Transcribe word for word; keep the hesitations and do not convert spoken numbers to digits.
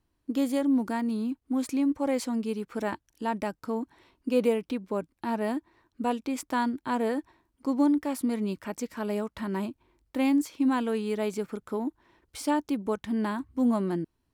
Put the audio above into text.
गेजेर मुगानि मुस्लिम फरायसंगिरिफोरा लाद्दाखखौ गेदेर तिब्बत आरो बाल्टिस्तान आरो गुबुन काश्मीरनि खाथिखालायाव थानाय ट्रेन्स हिमाल'यि रायजोफोरखौ फिसा तिब्बत होनना बुङोमोन।